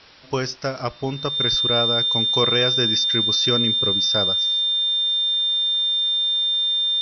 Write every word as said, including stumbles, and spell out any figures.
puesta a punto apresurada con correas de distribución improvisadas.